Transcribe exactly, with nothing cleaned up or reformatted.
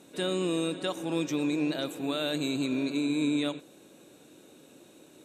تخرج من أفواههم إن